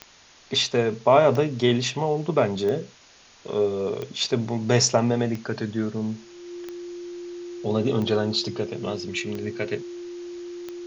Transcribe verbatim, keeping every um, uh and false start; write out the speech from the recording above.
İşte bayağı da gelişme oldu bence. Ee, işte bu beslenmeme dikkat ediyorum. Ona önceden hiç dikkat etmezdim. Şimdi dikkat et.